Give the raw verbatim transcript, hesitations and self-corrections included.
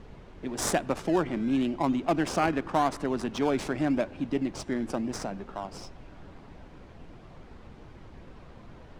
It was set before him, meaning on the other side of the cross there was a joy for him that he didn't experience on this side of the cross.